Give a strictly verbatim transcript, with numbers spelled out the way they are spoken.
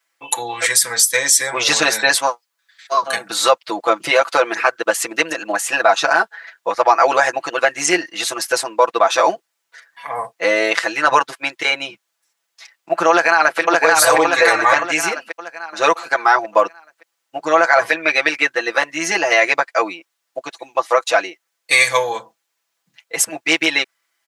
وجيسون ستاثام وجيسون و... ستاثام كان بالظبط، وكان في اكتر من حد، بس من ضمن الممثلين اللي بعشقها هو طبعا اول واحد ممكن نقول فان ديزل. جيسون ستاثام برضو بعشقه. اه آه، خلينا برضو في مين تاني ممكن اقول لك انا على فيلم اقول لك انا على فيلم فان ديزل. ذا روك كان معاهم برضو. ممكن اقول لك على فيلم جميل جدا لفان ديزل هيعجبك قوي، ممكن تكون ما اتفرجتش عليه. ايه هو؟ اسمه بيبي لينكولن.